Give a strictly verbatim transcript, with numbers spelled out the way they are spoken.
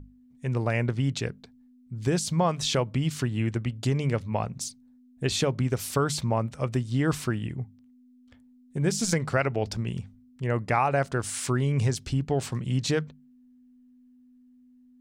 in the land of Egypt. This month shall be for you the beginning of months. It shall be the first month of the year for you. And this is incredible to me. You know, God, after freeing his people from Egypt,